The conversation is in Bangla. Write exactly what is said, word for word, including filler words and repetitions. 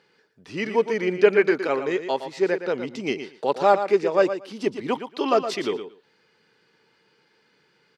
ধীরগতির ইন্টারনেটের কারণে অফিসের একটা মিটিং এ কথা আটকে যাওয়ায় কি যে বিরক্ত লাগছিল।